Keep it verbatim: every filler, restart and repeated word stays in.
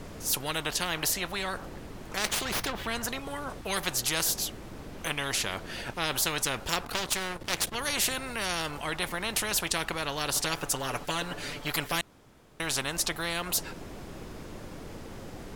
It's one at a time to see if we are actually still friends anymore, or if it's just inertia. Um, so it's a pop culture exploration, um, our different interests. We talk about a lot of stuff. It's a lot of fun. You can find Twitters and Instagrams.